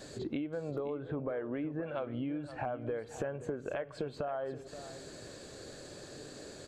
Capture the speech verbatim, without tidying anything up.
Even those who by reason of use have their senses exercised